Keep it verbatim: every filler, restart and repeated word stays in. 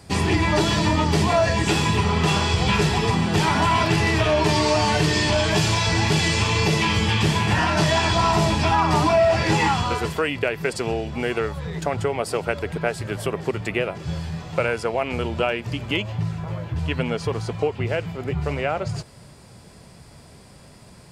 As a three-day festival, neither Tonch or myself had the capacity to sort of put it together. But as a one little day big gig, given the sort of support we had from the, from the artists,